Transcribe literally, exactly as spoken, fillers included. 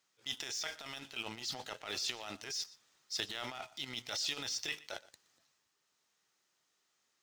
repite exactamente lo mismo que apareció antes, se llama imitación estricta.